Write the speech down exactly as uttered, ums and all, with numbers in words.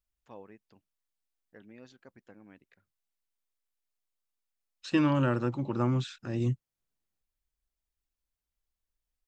favorito. El mío es el Capitán América. Sí, no, la verdad concordamos ahí.